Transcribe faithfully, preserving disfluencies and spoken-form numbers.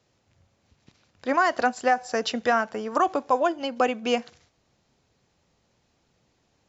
Прямая трансляция чемпионата Европы по вольной борьбе.